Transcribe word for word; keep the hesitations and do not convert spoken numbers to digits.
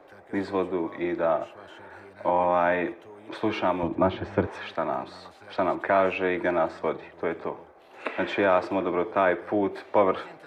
izvodu i da ovaj, slušamo naše srce šta, nas, šta nam kaže i ga nas vodi. To je to. Znači ja sam odabrao taj put povrh